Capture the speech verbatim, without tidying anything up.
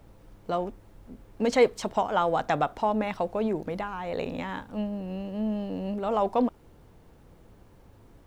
แล้วไม่ใช่เฉพาะเราอะแต่แบบพ่อแม่เขาก็อยู่ไม่ได้อะไรเงี้ยแล้วเราก็